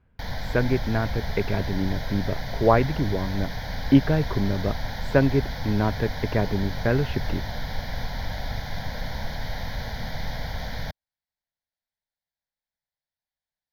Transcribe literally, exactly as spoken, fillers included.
ꯁꯪꯒꯤꯠ ꯅꯥꯇꯛ ꯑꯦꯀꯥꯗꯦꯃꯤꯅ ꯄꯤꯕ ꯈ꯭ꯋꯥꯏꯗꯒꯤ ꯋꯥꯡꯅ ꯏꯀꯥꯏ ꯈꯨꯝꯅꯕ ꯁꯪꯒꯤꯠ ꯅꯥꯇꯛ ꯑꯦꯀꯥꯗꯦꯃꯤ ꯐꯦꯂꯣꯁꯤꯞꯀꯤ